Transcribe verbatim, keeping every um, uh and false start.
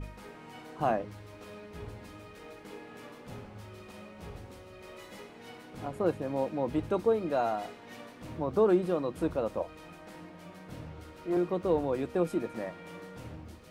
はい。あ、そうですね。もう、もうビットコインが、もうドル以上の通貨だということをもう言ってほしいですね。